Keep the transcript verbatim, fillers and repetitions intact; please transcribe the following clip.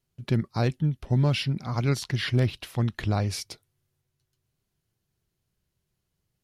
dem alten pommerschen Adelsgeschlecht von Kleist.